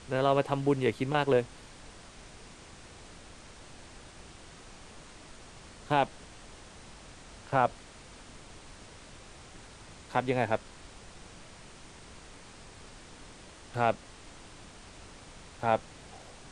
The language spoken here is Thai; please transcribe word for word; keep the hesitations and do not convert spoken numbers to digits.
เดี๋ยวเราไปทำบุญอย่าคิดมากเลยครับครับครับยังไงครับครับครับ